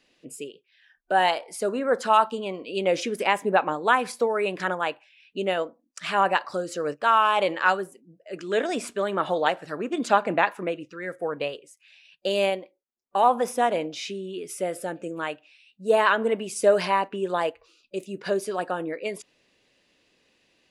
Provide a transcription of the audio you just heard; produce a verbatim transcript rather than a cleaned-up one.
and see. But so we were talking and, you know, she was asking me about my life story and kind of like, you know, how I got closer with God. And I was literally spilling my whole life with her. We've been talking back for maybe three or four days. And all of a sudden she says something like, yeah, I'm going to be so happy. Like if you post it like on your Instagram.